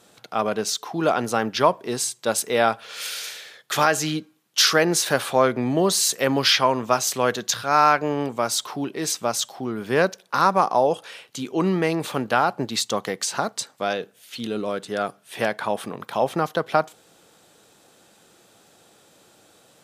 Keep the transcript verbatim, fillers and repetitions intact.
Aber das Coole an seinem Job ist, dass er quasi Trends verfolgen muss. Er muss schauen, was Leute tragen, was cool ist, was cool wird. Aber auch die Unmengen von Daten, die StockX hat, weil viele Leute ja verkaufen und kaufen auf der Plattform.